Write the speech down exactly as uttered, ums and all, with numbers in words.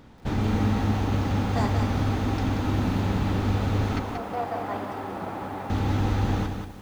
แต่